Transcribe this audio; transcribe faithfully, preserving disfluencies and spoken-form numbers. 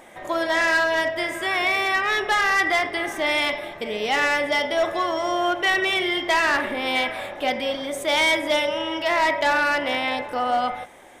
खुलावत से इबादत से रियाजत खूब मिलता है, क्या दिल से जंग हटाने को